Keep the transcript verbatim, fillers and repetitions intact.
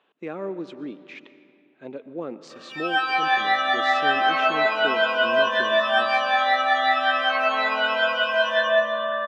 The hour was reached, and at once a small company was seen issuing forth from Nottingham Castle.